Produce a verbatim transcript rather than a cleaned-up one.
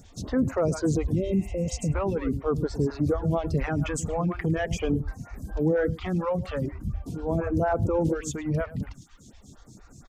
Two trusses, again, for stability purposes. You don't want to have just one connection where it can rotate. You want it lapped over so you have to